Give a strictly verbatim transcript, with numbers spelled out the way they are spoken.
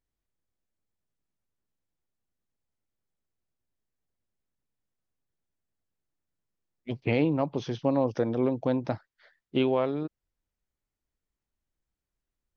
Ok, no, pues es bueno tenerlo en cuenta. Igual,